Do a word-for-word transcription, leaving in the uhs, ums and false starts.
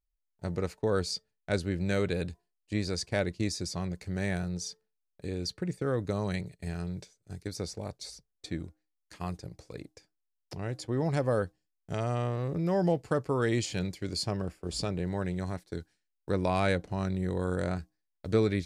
Uh, but of course, as we've noted, Jesus' catechesis on the commands is pretty thoroughgoing and uh, gives us lots to contemplate. All right, so we won't have our uh, normal preparation through the summer for Sunday morning. You'll have to rely upon your uh, ability